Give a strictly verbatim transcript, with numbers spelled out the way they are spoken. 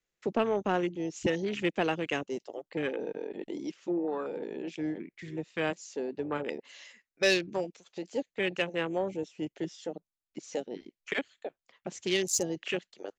Faut pas m'en parler d'une série, je vais pas la regarder donc heu, il faut, heu, je que je le fasse, heu, de moi-même. Mais bon, pour te dire que dernièrement, je suis plus sur des séries turques, parce qu'il y a une série turque qui m'a